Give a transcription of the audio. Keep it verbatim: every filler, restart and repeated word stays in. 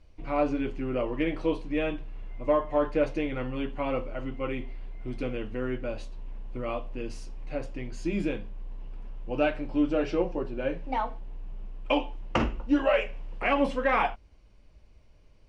positive through it all. We're getting close to the end of our park testing, and I'm really proud of everybody who's done their very best throughout this testing season. Well, that concludes our show for today. No. Oh, you're right. I almost forgot.